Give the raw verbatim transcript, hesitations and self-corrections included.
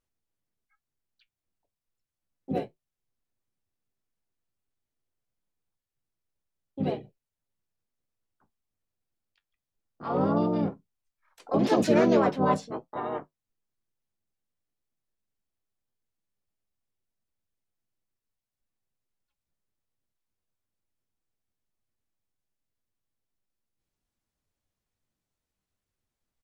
네. 네. 아. 엄청 그런 영화 좋아하시나 보다.